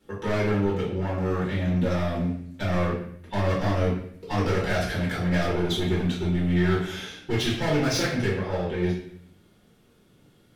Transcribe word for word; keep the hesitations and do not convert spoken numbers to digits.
brighter, a little bit warmer, and um, and are on a, on a on a better path kind of coming out of it as we get into the new year, which is probably my second favorite holiday.